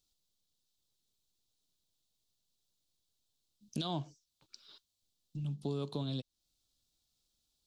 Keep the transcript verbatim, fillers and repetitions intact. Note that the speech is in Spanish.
No, no pudo con él.